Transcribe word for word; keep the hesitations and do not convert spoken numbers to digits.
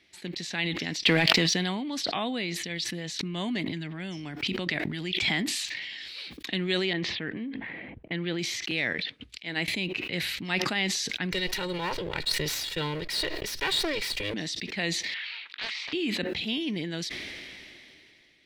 them to sign advance directives. And almost always there's this moment in the room where people get really tense and really uncertain and really scared. And I think if my clients, I'm going to tell them all to watch this film, especially extremists, because see the pain in those